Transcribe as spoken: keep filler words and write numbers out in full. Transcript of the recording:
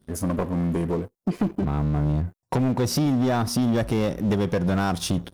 Io sono proprio un debole. Mamma mia. Comunque Silvia, Silvia che deve perdonarci